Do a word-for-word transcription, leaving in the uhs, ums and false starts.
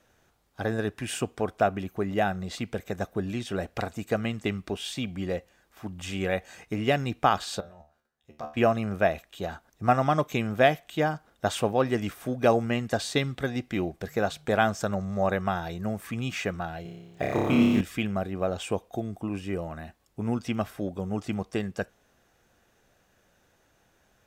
a rendere più sopportabili quegli anni, sì, perché da quell'isola è praticamente impossibile fuggire e gli anni passano e Papillon invecchia e mano a mano che invecchia la sua voglia di fuga aumenta sempre di più, perché la speranza non muore mai, non finisce mai. Ecco qui il film arriva alla sua conclusione, un'ultima fuga, un ultimo tentativo.